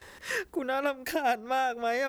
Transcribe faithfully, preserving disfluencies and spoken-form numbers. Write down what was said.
กูน่ารำคาญมากไหม